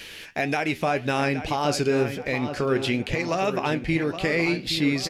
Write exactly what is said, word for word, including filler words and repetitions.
And ninety-five point nine positive, encouraging K-Love. I'm Peter Kay. She's